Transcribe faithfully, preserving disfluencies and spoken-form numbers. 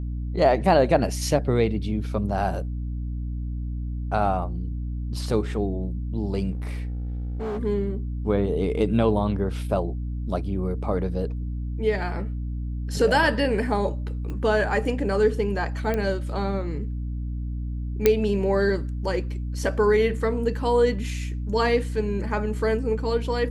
Yeah, it kind of kind of separated you from that um social link mm-hmm. where it, it no longer felt like you were part of it. Yeah. So yeah. That didn't help, but I think another thing that kind of um made me more like separated from the college life and having friends in the college life